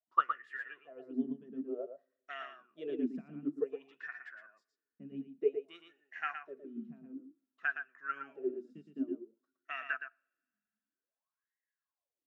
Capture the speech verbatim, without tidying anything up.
players, right? That was a little bit of a, um, you know, they signed on free agent contracts, and they, they didn't have to be kind of kind of groomed in the system uh, that